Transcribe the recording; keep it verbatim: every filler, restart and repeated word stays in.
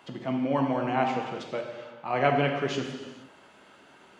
to become more and more natural to us. But like I've been a Christian